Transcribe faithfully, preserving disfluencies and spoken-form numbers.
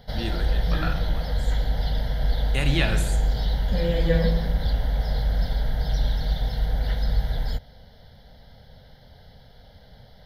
Hola. ¿Qué harías? ¿Qué haría yo?